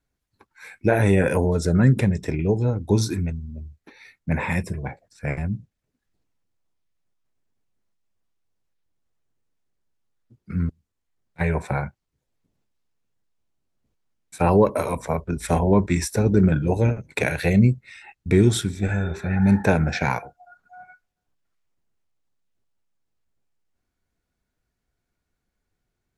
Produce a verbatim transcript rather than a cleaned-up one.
لا، هي هو زمان كانت اللغة جزء من من حياة الواحد، فاهم. مم. ايوه فعلا. فهو ف- فهو بيستخدم اللغة كأغاني، بيوصف فيها، فاهم انت، مشاعره.